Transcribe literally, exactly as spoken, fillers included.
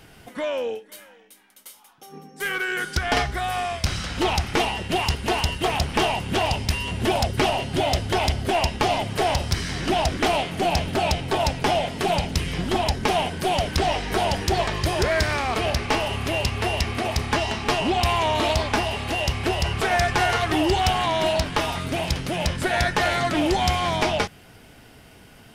Go to the attack. Walk, walk, walk, walk, walk, walk, walk, walk, walk, walk, walk, walk, walk, walk, walk, walk, walk, walk, walk, walk, walk, walk, walk, walk, walk, walk, walk. Yeah. Walk. Tear down the wall. Tear down the wall.